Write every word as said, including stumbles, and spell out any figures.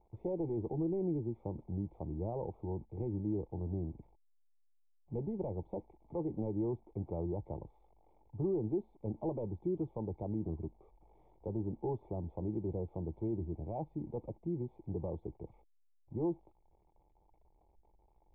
scheiden deze ondernemingen zich van niet-familiale of gewoon reguliere ondernemingen? Met die vraag op zak vroeg ik naar Joost en Claudia Kalf, broer en zus en allebei bestuurders van de Camino Groep. Dat is een Oost-Vlaams familiebedrijf van de tweede generatie dat actief is in de bouwsector. Joost,